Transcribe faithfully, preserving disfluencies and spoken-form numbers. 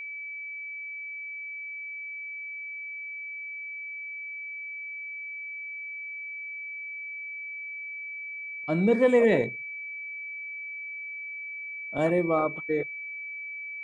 अंदर चले गए? अरे बाप रे।